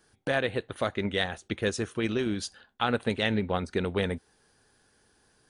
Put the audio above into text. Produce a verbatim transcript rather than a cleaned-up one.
better hit the fucking gas, because if we lose, I don't think anyone's going to win.